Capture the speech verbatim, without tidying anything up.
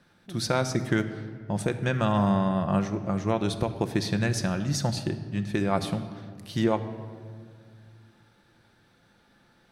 Tout ça, c'est que, en fait, même un, un, jou- un joueur de sport professionnel, c'est un licencié d'une fédération qui a